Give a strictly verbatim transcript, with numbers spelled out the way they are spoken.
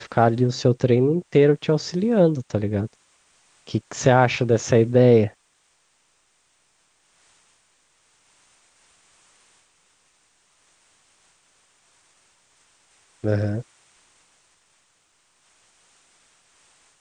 ficar ali o seu treino inteiro te auxiliando, tá ligado? O que que você acha dessa ideia? Aham.